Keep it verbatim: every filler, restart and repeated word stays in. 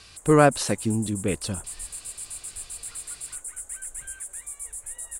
Perhaps I can do better.